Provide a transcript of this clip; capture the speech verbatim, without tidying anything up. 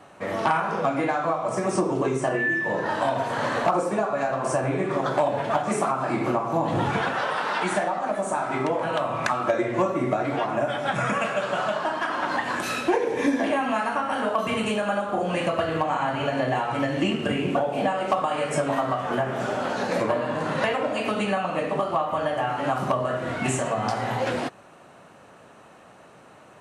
Ah, ang ginagawa ko, sinusubo ko yung sarili ko. Oh. Tapos binabayaran ko sarili ko. Oh, at least nakakaipon ako. Isa lang ang nasasabi ko, ano, ang galing ko, diba, yung ano? Kaya nga, nakakaloka, binigay naman ng buong may kapal yung mga ari ng lalaki ng libre, ba't oh. kailangan ipabayad sa mga bakla? Pero kung ito din naman ganito, kagwapo ang lalaki, nakababad sa mga